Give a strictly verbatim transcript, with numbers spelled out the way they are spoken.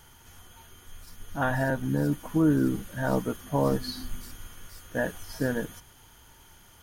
I have no clue how to parse that sentence.